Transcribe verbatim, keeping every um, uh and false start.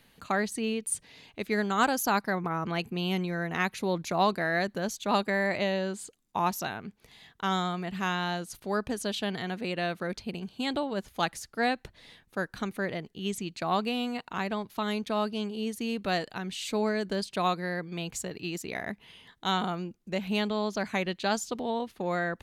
car seats. If you're not a soccer mom like me and you're an actual jogger, this jogger is awesome. Um, it has four position innovative rotating handle with flex grip for comfort and easy jogging. I don't find jogging easy, but I'm sure this jogger makes it easier. Um, the handles are height adjustable for